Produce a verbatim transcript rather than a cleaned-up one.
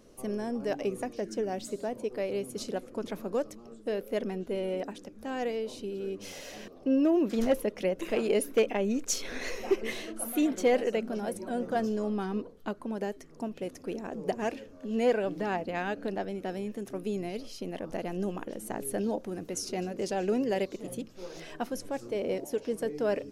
Semnând exact aceleași situații, că este și la contrafagot, termen de așteptare și nu-mi vine să cred că este aici. Sincer, recunosc, încă nu m-am acomodat complet cu ea, dar nerăbdarea, când a venit, a venit într-o vineri și nerăbdarea nu m-a lăsat să nu o punem pe scenă deja luni la repetiții, a fost foarte surprinzător.